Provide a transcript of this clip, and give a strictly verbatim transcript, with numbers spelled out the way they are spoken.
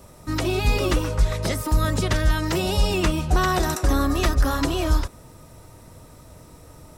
Just want you to love me.